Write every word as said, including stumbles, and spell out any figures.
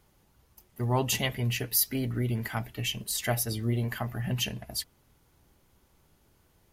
The World Championship Speed Reading Competition stresses reading comprehension as